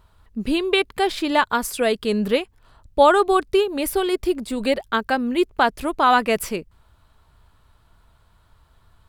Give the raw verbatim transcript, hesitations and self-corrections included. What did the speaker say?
ভীমবেটকা শিলা আশ্রয়কেন্দ্রে পরবর্তী মেসোলিথিক যুগের আঁকা মৃৎপাত্র পাওয়া গেছে।